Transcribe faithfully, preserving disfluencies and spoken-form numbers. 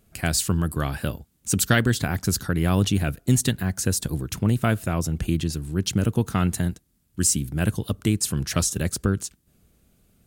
cast from McGraw-Hill. Subscribers to Access Cardiology have instant access to over twenty-five thousand pages of rich medical content, receive medical updates from trusted experts,